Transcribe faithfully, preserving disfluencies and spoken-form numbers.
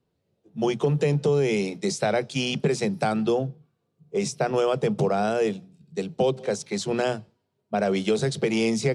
Muy contento de, de estar aquí presentando esta nueva temporada del, del podcast, que es una maravillosa experiencia